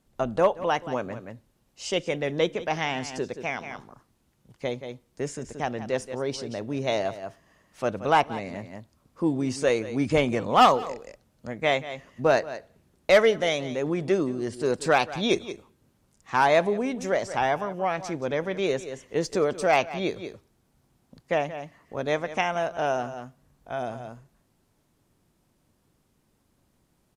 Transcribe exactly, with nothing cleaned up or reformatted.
adult black women shaking their naked behinds to the camera. Okay? This is the kind of desperation that we have for the black man who we say we can't get along with. Okay? But everything that we do is to attract you. However we dress, however raunchy, whatever it is, is to attract you. Okay? Whatever kind of uh, uh,